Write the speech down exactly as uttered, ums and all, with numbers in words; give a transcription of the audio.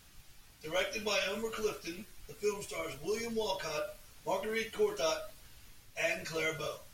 Directed by Elmer Clifton, the film stars William Walcott, Marguerite Courtot, and Claire Bow.